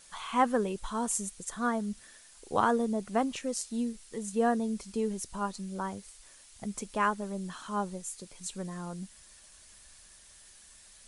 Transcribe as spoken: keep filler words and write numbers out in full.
heavily passes the time, while an adventurous youth is yearning to do his part in life and to gather in the harvest of his renown.